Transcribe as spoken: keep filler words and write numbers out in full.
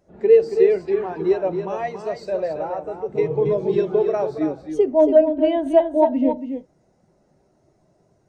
crescer de maneira mais acelerada do que a economia do Brasil. Segundo a empresa, o objetivo